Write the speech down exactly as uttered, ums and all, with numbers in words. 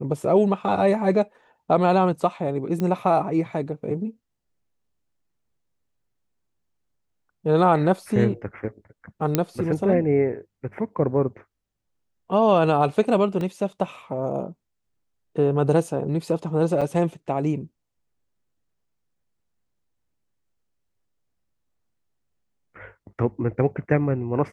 بس اول ما احقق اي حاجه اعمل عليها اعمل صح، يعني باذن الله احقق اي حاجه، فاهمني؟ يعني انا عن نفسي، فهمتك فهمتك. عن نفسي بس انت مثلا، يعني بتفكر برضه. اه انا على فكره برضو نفسي افتح آه، مدرسه، يعني نفسي افتح مدرسه اساهم في التعليم. طب ما انت ممكن تعمل منصة